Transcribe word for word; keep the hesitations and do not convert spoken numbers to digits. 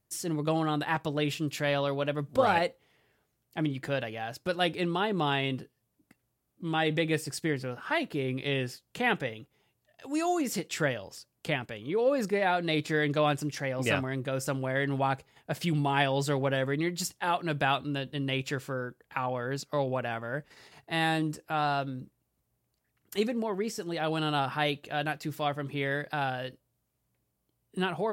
and we're going on the Appalachian Trail or whatever. But right. I mean, you could, I guess. But like in my mind, my biggest experience with hiking is camping. We always hit trails camping. You always get out in nature and go on some trail yeah. somewhere and go somewhere and walk a few miles or whatever. And you're just out and about in the in nature for hours or whatever. And um, even more recently, I went on a hike uh, not too far from here. Uh, not horrible.